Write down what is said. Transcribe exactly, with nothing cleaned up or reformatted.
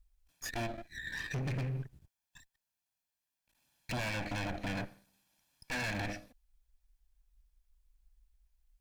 Sí. Claro, claro, claro. Dale.